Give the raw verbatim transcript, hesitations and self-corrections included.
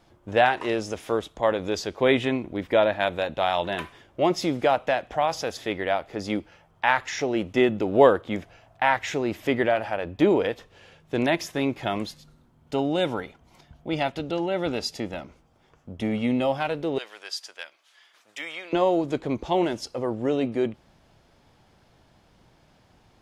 That is the first part of this equation. We've got to have that dialed in. Once you've got that process figured out, because you actually did the work, you've actually figured out how to do it, the next thing comes delivery. We have to deliver this to them. Do you know how to deliver this to them? Do you know the components of a really good